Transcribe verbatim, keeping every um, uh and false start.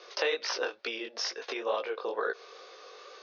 Types of Bede's theological work.